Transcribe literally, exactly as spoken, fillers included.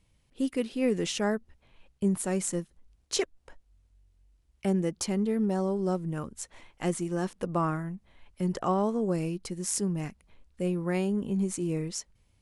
He could hear the sharp, incisive chip and the tender, mellow love notes as he left the barn, and all the way to the sumac they rang in his ears.